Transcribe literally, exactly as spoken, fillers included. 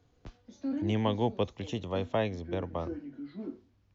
не могу подключить вай фай к сбербанк